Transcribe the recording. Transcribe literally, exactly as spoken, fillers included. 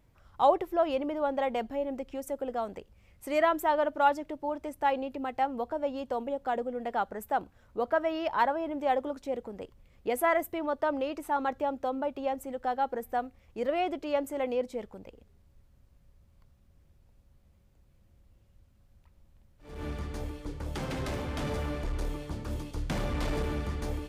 Out flow ఎనిమిది వందల డెబ్బై ఎనిమిది క్యూసెక్కులుగా ఉంది. శ్రీరామ్ సాగర్ ప్రాజెక్టు పూర్తి స్థాయి నీటి మట్టం ఒక వెయ్యి తొంభై ఒక్క అడుగులుండగా ప్రస్తుతం ఒక వెయ్యి అరవై ఎనిమిది అడుగులకు చేరుకుంది. ఎస్ఆర్ఎస్పీ మొత్తం నీటి సామర్థ్యం తొంభై టీఎంసీలు కాగా ప్రస్తుతం ఇరవై ఐదు టీఎంసీల నీరు చేరుకుంది.